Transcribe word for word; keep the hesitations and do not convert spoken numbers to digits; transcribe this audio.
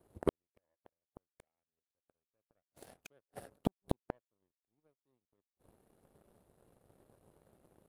tutti possono iscriversi in questo